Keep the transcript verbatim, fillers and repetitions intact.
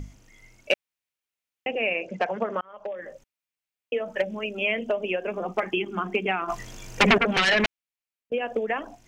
que, que está conformada por dos, tres movimientos y otros dos partidos más que ya se sumaron a la candidatura.